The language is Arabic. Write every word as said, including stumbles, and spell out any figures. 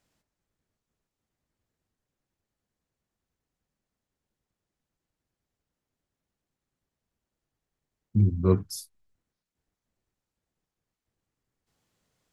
بالظبط.